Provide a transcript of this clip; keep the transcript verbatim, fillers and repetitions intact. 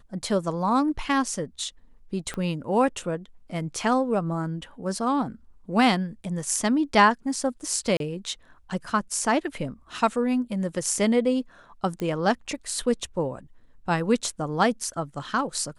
until the long passage between Ortrud and Telramund was on, when, in the semi-darkness of the stage, I caught sight of him hovering in the vicinity of the electric switchboard by which the lights of the house are